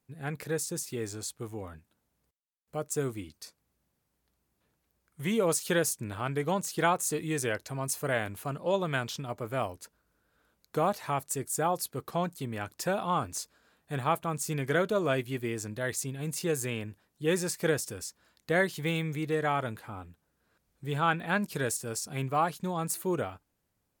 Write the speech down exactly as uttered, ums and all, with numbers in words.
an Christus Jesus beworen. But so weit. Vi als Christen haben die ganz grootste Ursache, um uns freien von allen Menschen auf der Welt. Gott hat sich selbst bekannt gemacht zu uns und hat uns seine große Liebe gewesen durch sein einziger Sohn, Jesus Christus, durch wem wir retten kann. Wir haben an Christus ein Weg nur ans Vater.